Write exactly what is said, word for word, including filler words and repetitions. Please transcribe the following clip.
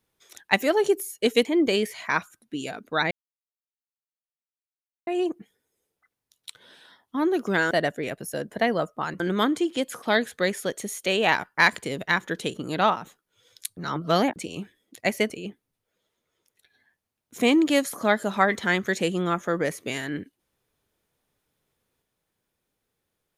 I feel like it's if it's ten days have to be up, right? Right? On the ground at every episode, but I love Monty. Monty gets Clark's bracelet to stay a- active after taking it off. Non-valenti. I said T. Finn gives Clark a hard time for taking off her wristband.